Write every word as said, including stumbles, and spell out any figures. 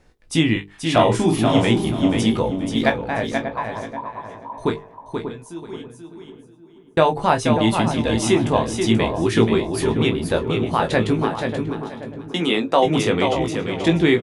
近日，少数族裔媒体服务机构 D F S 会会较跨性别群体的现状及美国社会所面临的文化战争论。今年到目前为止，针对